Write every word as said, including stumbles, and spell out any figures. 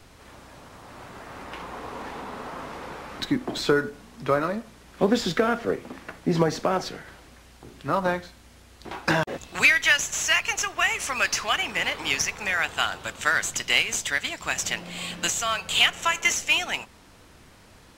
Excuse me, sir, do I know you? Oh, this is Godfrey. He's my sponsor. No, thanks. We're just seconds away from a twenty minute music marathon. But first, today's trivia question. The song Can't Fight This Feeling